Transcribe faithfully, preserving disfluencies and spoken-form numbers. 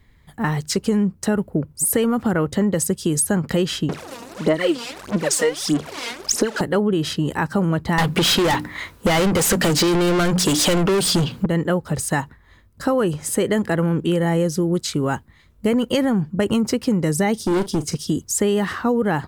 a cikin tarko, sai mafarautan da suke son kai shi da rai ga sarki suka ɗaure shi akan wata bishiya yayin da suka je neman keken doki don ɗaukarsa. Kawai sai ɗan ƙaramin ɓera ya zo wucewa. Ganin irin baƙin cikin da zaki yake ciki sai ya haura